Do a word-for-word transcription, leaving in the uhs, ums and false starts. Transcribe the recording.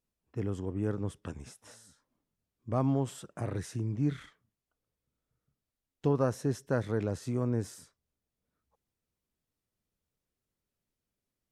de los gobiernos panistas. Vamos a rescindir todas estas relaciones